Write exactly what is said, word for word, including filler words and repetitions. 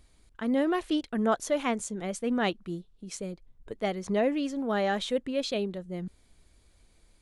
"I know my feet are not so handsome as they might be," he said, "but that is no reason why I should be ashamed of them."